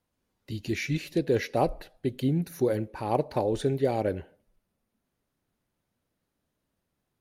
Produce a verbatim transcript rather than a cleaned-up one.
Die Geschichte der Stadt beginnt vor ein paar tausend Jahren.